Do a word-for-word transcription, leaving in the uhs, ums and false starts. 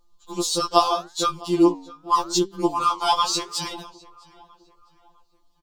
सदा चम्किलो वाचिप्लो हुन आवश्यक छैन।